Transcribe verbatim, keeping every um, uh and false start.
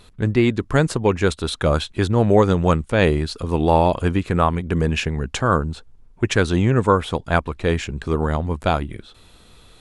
Indeed, the principle just discussed is no more than one phase of the law of economic diminishing returns, which has a universal application to the realm of values.